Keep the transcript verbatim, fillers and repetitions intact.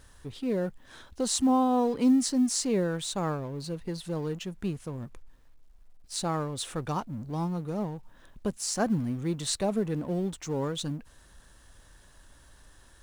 to hear the small, insincere sorrows of his village of Beethorpe. Sorrows forgotten long ago, but suddenly rediscovered in old drawers and